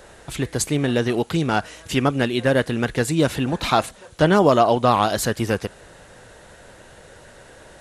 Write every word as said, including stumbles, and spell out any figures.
حفل التسليم الذي أقيم في مبنى الإدارة المركزية في المتحف تناول أوضاع أساتذة